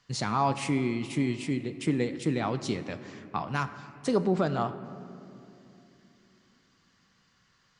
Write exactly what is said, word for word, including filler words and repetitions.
想要去去去去了去了解的。好，那这个部分呢，